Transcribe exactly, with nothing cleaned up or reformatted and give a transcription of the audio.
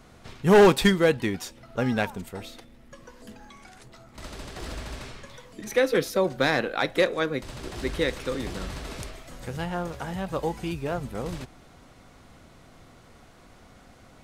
Yo, two red dudes. Let me knife them first. These guys are so bad. I get why like they can't kill you now. Cause I have I have an O P gun, bro.